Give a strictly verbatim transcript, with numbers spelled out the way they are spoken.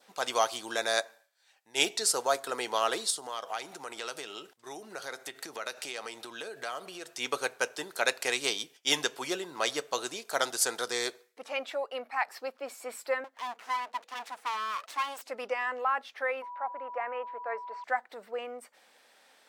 பதிவாகியுள்ளன. நேற்று செவ்வாய்க்கிழமை மாலை சுமார் ஐந்து மணியளவில் ப்ரூம் நகரத்திற்கு வடக்கே அமைந்துள்ள டாம்பியர் தீபகற்பத்தின் கடற்கரையை இந்த புயலின் மையப்பகுதி கடந்து சென்றது. Potential impacts with this system include the potential for trees to be down, large trees, property damage with those destructive winds.